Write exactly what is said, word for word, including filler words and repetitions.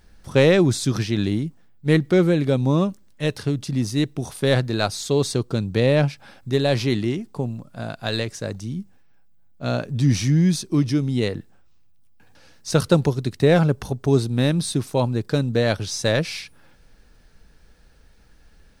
frais ou surgelés, mais ils peuvent également être utilisés pour faire de la sauce au canneberge, de la gelée, comme euh, Alex a dit, euh, du jus ou du miel. Certains producteurs le proposent même sous forme de canneberge sèche.